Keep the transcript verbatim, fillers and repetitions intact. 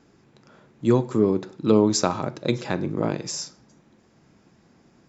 York Road, Lorong Sarhad and Canning Rise